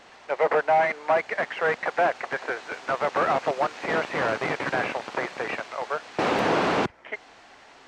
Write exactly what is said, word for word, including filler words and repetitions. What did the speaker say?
November nine, Mike X-Ray Quebec. This is November Alpha one Sierra Sierra, the International Space Station. Over.